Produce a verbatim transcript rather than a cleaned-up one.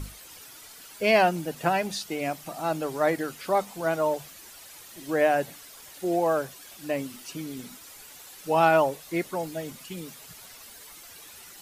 And the timestamp on the Ryder truck rental read four nineteen, while April nineteenth